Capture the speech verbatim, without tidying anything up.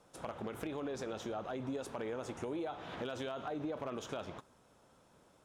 para comer frijoles, en la ciudad hay días para ir a la ciclovía, en la ciudad hay día para los clásicos.